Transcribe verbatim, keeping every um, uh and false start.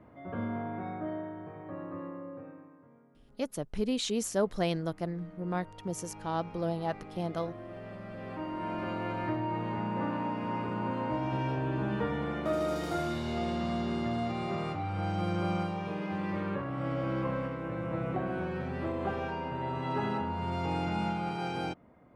"It's a pity she's so plain-looking," remarked Missus Cobb, blowing out the candle.